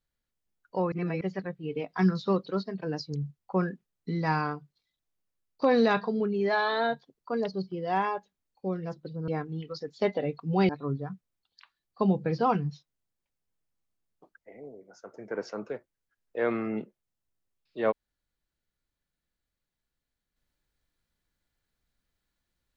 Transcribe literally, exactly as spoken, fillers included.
Obviamente se refiere a nosotros en relación con la, con la comunidad, con la sociedad, con las personas y amigos, etcétera, y cómo desarrolla como personas. Okay, bastante interesante. Um, y ahora